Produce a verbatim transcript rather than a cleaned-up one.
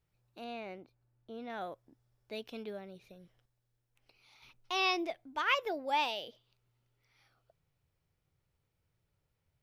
And, you know, they can do anything. And by the way,